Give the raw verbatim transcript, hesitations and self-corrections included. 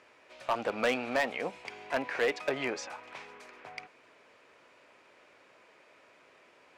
from the main menu and create a user.